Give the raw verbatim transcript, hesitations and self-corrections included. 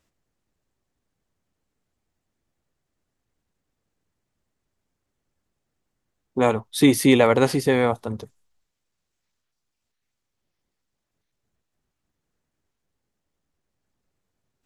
Claro, sí, sí, la verdad sí se ve bastante.